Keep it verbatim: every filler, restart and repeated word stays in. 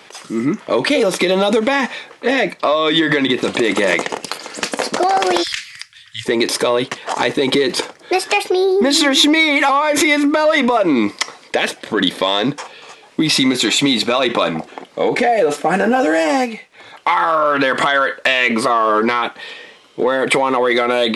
Mm-hmm. Okay, let's get another ba egg. Oh, you're going to get the big egg. Scully. You think it's Scully? I think it's... Mister Schmeed. Mister Schmeed. Oh, I see his belly button. That's pretty fun. We see Mister Schmeed's belly button. Okay, let's find another egg. Arr, their pirate eggs are not... Which one are we going to